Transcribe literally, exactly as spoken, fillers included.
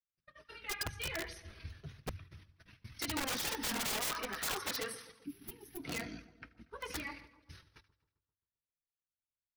I'm going back upstairs to do what I should have done when I walked in the house, which is clean this computer, put this here,